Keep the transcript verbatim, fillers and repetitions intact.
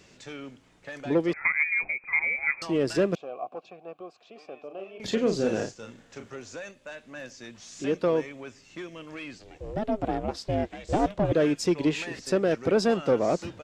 Mluví je zemřel a po třech dnech byl vzkřísen. To není přirozené. Je to nedobré, vlastně neodpovídající, když chceme prezentovat